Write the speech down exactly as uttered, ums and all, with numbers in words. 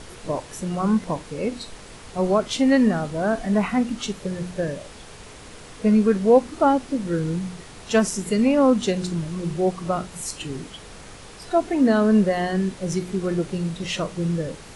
box in one pocket, a watch in another, and a handkerchief in the third. Then he would walk about the room, just as any old gentleman would walk about the street, stopping now and then as if he were looking into shop windows.